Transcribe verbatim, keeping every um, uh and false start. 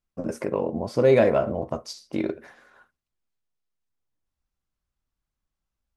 んですけど、もうそれ以外はノータッチっていう。